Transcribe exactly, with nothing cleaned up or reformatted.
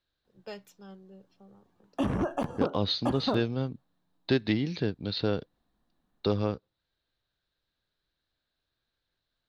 Batman'di falan. Ya aslında sevmem de değil de mesela daha